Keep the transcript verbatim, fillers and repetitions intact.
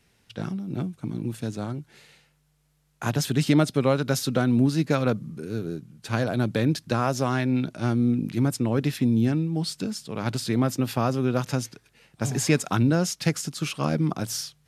Sterne, ne? Kann man ungefähr sagen. Hat das für dich jemals bedeutet, dass du deinen Musiker oder äh, Teil einer Band-Dasein ähm, jemals neu definieren musstest? Oder hattest du jemals eine Phase, wo du gedacht hast, das oh. ist jetzt anders, Texte zu schreiben, als